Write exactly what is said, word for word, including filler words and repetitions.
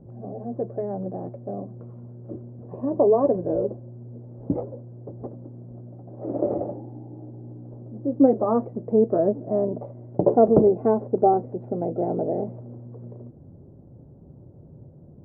Oh, it has a prayer on the back, so I have a lot of those. This is my box of papers, and probably half the box is for my grandmother.